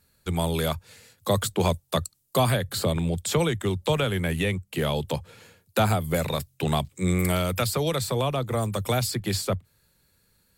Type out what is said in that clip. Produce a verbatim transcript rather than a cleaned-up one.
mallia kaksituhattakahdeksan, mutta se oli kyllä todellinen jenkkiauto tähän verrattuna. Mm, tässä uudessa Lada Granta Classicissa